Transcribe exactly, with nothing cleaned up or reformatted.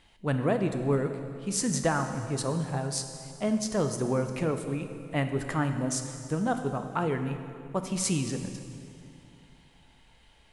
When ready to work, he sits down in his own house and tells the world carefully and with kindness, though not without irony, what he sees in it.